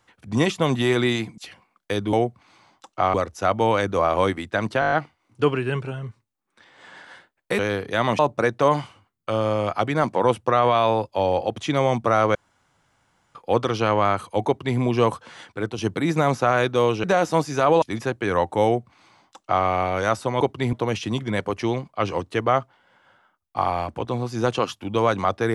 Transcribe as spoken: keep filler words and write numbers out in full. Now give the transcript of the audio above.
V dnešnom dieli Edo a Eduard Szabo. Edo, ahoj, vítam ťa. Dobrý deň, prajem. Edo, ja mám šal preto, aby nám porozprával o občinovom práve, o državách, o kopných mužoch, pretože priznám sa, Edo, že ja som si zavolal štyridsaťpäť rokov a ja som o kopných tom ešte nikdy nepočul, až od teba. A potom som si začal študovať materiál